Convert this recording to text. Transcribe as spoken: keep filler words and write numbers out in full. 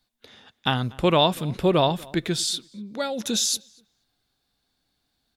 and put off and put off because, well, to